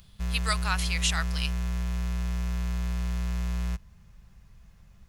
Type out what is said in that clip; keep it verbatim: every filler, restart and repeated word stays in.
He broke off here sharply.